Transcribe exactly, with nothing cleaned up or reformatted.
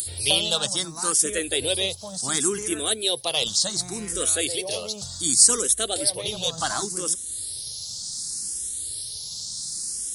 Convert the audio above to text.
mil novecientos setenta y nueve fue el último año para el seis punto seis litros y solo estaba disponible para autos